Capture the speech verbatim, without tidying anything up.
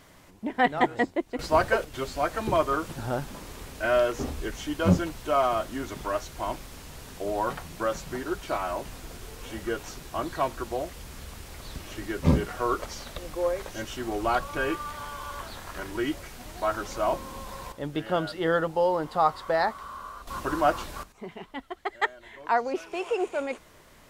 just, just like a just like a mother, uh-huh. as if she doesn't uh, use a breast pump or breastfeed her child, she gets uncomfortable. She gets it hurts, and she will lactate and leak by herself, and becomes and irritable and talks back. Pretty much. Are we speaking from?